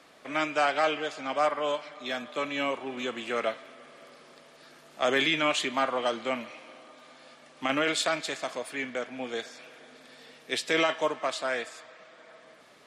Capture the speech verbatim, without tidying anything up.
Fernanda Gálvez Navarro y Antonio Rubio Villora. Abelino Simarro Galdón. Manuel Sánchez Ajofrín Bermúdez. Estela Corpa Sáez.